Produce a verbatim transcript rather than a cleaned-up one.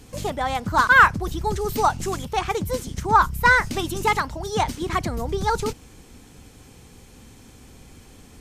天表演课。二、不提供住宿，助理费还得自己出。三、未经家长同意，逼他整容并要求。